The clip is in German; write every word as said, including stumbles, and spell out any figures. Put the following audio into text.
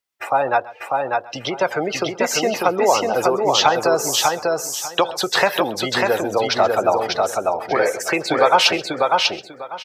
gefallen hat, gefallen hat, die geht da für mich so ein bisschen verloren. Also ihm scheint das, scheint das doch zu treffen, wie dieser Saisonstart verlaufen, oder extrem zu überraschen, zu überraschen.